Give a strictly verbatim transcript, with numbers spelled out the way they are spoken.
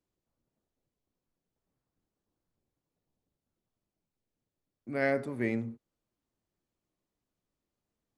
É, tô vendo.